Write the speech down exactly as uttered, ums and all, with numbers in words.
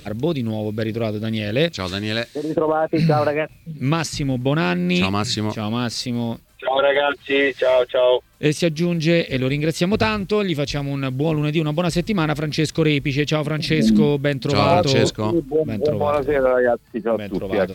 Di nuovo ben ritrovato Daniele. Ciao Daniele. Ben ritrovati, ciao ragazzi. Massimo Bonanni. Ciao Massimo. Ciao Massimo. Ciao ragazzi, ciao ciao. E si aggiunge, e lo ringraziamo tanto, gli facciamo un buon lunedì, una buona settimana, Francesco Repice. Ciao Francesco, ben trovato. Ciao Francesco. Ben trovato. Buonasera ragazzi, ciao ben a tutti. Trovato.